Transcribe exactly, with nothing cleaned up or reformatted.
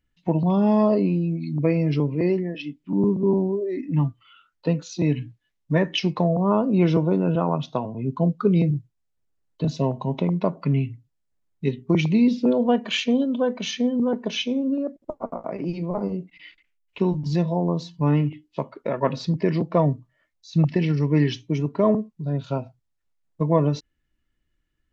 por lá e vêm as ovelhas e tudo. E- não, tem que ser, metes o cão lá e as ovelhas já lá estão. E o cão pequenino. Atenção, o cão tem que estar pequenino. E depois disso ele vai crescendo, vai crescendo, vai crescendo e, epá, e vai, aquilo desenrola-se bem. Só que agora se meteres o cão, se meteres as ovelhas depois do cão, dá errado. Agora,